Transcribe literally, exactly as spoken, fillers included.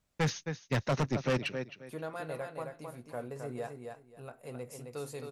pues ya está satisfecho. Que una manera cuantificable sería la, el éxito se